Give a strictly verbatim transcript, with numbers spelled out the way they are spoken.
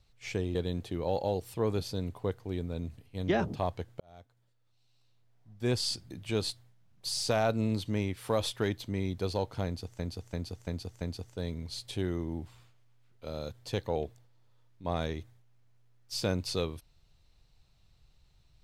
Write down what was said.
Shay get into. I'll, I'll throw this in quickly and then hand yeah. the topic back. This just saddens me, frustrates me, does all kinds of things, of things, of things, of things, of things to uh, tickle my sense of